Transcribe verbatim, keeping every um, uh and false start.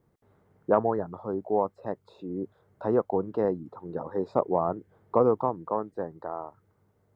有無人去過赤柱體育館嘅兒童遊戲室玩？嗰度乾唔乾淨㗎？